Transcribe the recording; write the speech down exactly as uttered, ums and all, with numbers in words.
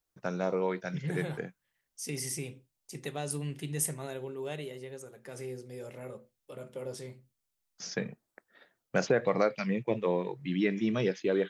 tan largo y tan diferente. Sí, sí, sí. Si te vas un fin de semana a algún lugar y ya llegas a la casa y es medio raro. Ahora peor así. Sí. Me hace acordar también cuando vivía en Lima y hacía viajes